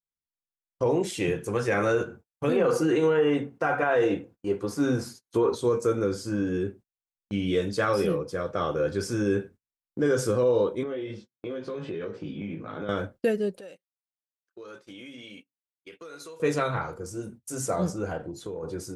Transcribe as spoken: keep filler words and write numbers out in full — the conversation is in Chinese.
同学怎么讲呢？朋友嗯是因为大概也不是说说真的是语言交流是，交到的，就是那个时候因为因为中学有体育嘛，那对对对，我的体育也不能说非常好，可是至少嗯是还不错，就是